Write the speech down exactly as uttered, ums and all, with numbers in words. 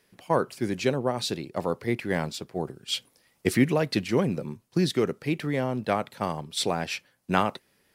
part through the generosity of our Patreon supporters. If you'd like to join them, please go to patreon.com slash not